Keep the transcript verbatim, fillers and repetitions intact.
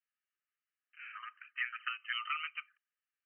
No te entiendo, o sea, yo realmente